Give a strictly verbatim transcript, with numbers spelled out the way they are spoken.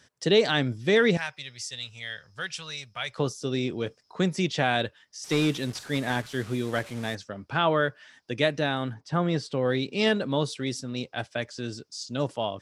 Today, I'm very happy to be sitting here virtually, bi-coastally with Quincy Chad, stage and screen actor who you'll recognize from Power, The Get Down, Tell Me a Story, and most recently, F X's Snowfall.